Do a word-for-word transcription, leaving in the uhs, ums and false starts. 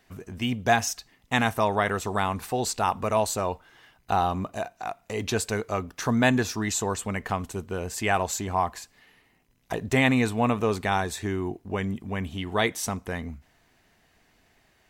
the best N F L writers around, full stop, but also um, a, a, just a, a tremendous resource when it comes to the Seattle Seahawks. Danny is one of those guys who, when when he writes something,